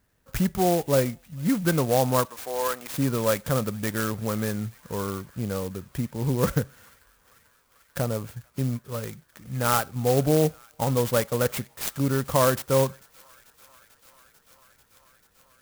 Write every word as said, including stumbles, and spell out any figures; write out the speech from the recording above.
people, like, you've been to Walmart before and you see the, like, kind of the bigger women or, you know, the people who are kind of, in, like, not mobile on those, like, electric scooter carts, though.